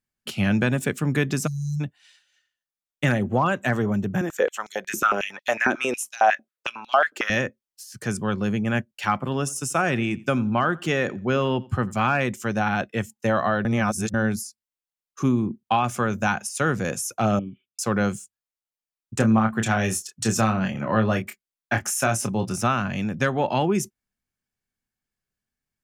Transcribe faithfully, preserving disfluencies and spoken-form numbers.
can benefit from good design. And I want everyone to benefit from good design. And that means that the market, because we're living in a capitalist society, the market will provide for that if there are any designers who offer that service of sort of democratized design or like accessible design. There will always